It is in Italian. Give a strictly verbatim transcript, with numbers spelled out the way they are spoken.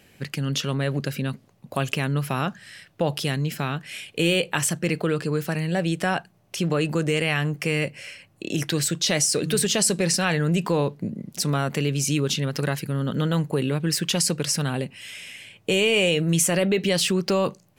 perché non ce l'ho mai avuta fino a qualche anno fa, pochi anni fa, e a sapere quello che vuoi fare nella vita ti vuoi godere anche il tuo successo, il tuo successo personale, non dico insomma televisivo, cinematografico, non, non è quello, è proprio il successo personale. E mi sarebbe piaciuto